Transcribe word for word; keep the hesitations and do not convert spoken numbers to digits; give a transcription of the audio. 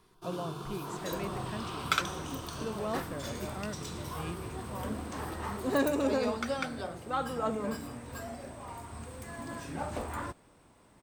A long peace had made the country indifferent to the welfare of the army and navy. 나도 나도.